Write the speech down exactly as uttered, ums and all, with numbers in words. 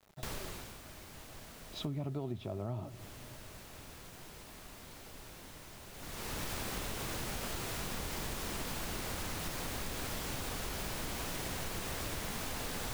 So we got to build each other up.